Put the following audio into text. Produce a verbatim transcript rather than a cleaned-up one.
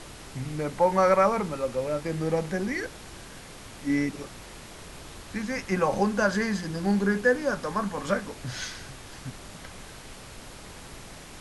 me pongo a grabarme lo que voy haciendo durante el día y, sí, sí, y lo junto así sin ningún criterio a tomar por saco.